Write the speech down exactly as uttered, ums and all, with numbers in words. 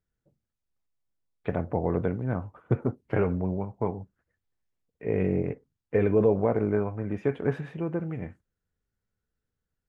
que tampoco lo he terminado, pero es muy buen juego. Eh, el God of War, el de dos mil dieciocho, ese sí lo terminé.